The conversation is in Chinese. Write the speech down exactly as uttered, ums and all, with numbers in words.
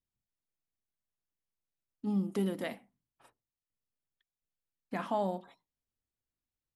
嗯，对对对。然后